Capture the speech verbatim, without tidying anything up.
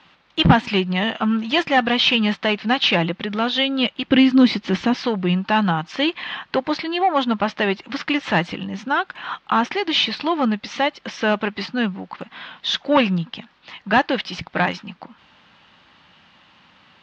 И последнее. Если обращение стоит в начале предложения и произносится с особой интонацией, то после него можно поставить восклицательный знак, а следующее слово написать с прописной буквы. Школьники, готовьтесь к празднику.